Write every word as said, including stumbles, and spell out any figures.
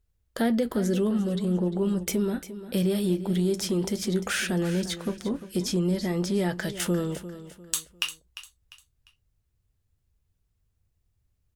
Kadi ekozirwe omu muringo gw'omutima eri ahaiguru y'ekintu ekirikushushana n'ekikopo ekiine erangi ya kacungwa.